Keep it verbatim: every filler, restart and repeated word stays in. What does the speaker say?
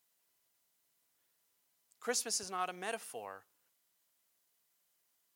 Christmas is not a metaphor